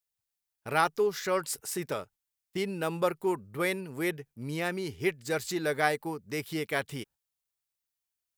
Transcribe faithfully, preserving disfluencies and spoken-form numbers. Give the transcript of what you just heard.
रातो सर्ट्ससित तिन नम्बरको Dwyane Wade Miami Heat jersey लगाएको देखिएका थिए।